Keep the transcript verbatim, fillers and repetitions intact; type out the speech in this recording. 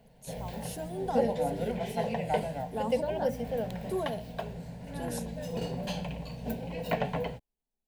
强生的东西，然后对，就是。